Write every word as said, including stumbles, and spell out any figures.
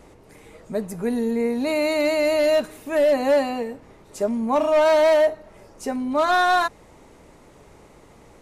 ما تقول لي خفيت كم مرة كم مرة